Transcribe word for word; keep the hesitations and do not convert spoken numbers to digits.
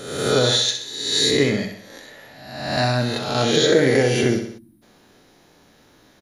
uh, steaming. And I'm just going to go through